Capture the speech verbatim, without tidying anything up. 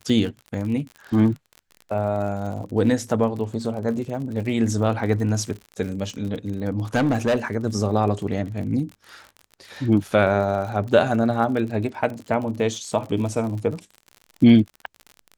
كتير فاهمني. مم. ف... وانستا برضه وفيس والحاجات دي فاهم، الريلز بقى الحاجات دي الناس بت... المش... اللي مهتم هتلاقي الحاجات دي بتظهر لها على طول يعني فاهمني. مم. فهبدأها ان انا هعمل هجيب حد بتاع مونتاج صاحبي مثلا وكده، مم.